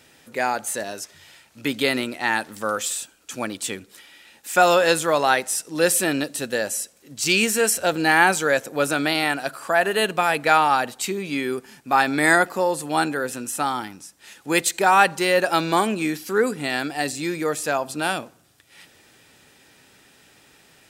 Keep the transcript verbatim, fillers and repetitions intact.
God says, beginning at verse twenty-two. Fellow Israelites, listen to this. Jesus of Nazareth was a man accredited by God to you by miracles, wonders, and signs, which God did among you through him, as you yourselves know.